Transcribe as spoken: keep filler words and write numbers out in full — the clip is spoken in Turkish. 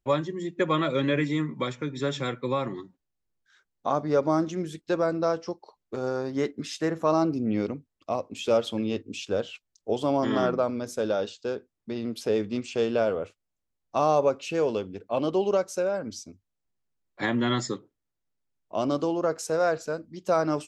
Yabancı müzikte bana önereceğin başka güzel şarkı var mı? Abi yabancı müzikte ben daha çok e, yetmişleri falan dinliyorum. altmışlar sonu yetmişler. O Hmm. zamanlardan mesela işte benim sevdiğim şeyler var. Aa bak şey olabilir. Anadolu Rock sever misin? Hem de nasıl? Anadolu Rock seversen bir tane